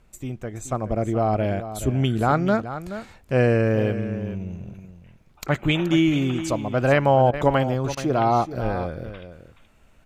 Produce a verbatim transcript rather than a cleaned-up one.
che stanno per arrivare sul Milan, ehm, e quindi insomma vedremo come ne uscirà eh,